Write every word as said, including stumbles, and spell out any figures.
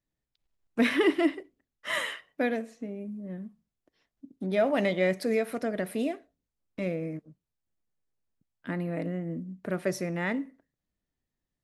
Pero sí, ya. Yo, bueno, yo estudio fotografía eh, a nivel profesional.